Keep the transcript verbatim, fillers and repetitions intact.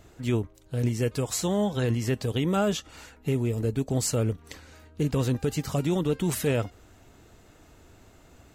audio, réalisateur son, réalisateur image, et oui, on a deux consoles. Et dans une petite radio, on doit tout faire.